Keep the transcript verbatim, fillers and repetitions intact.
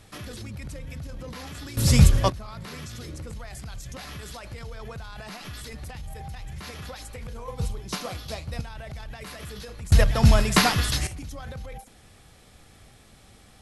Stepped on money's nice. He tried to break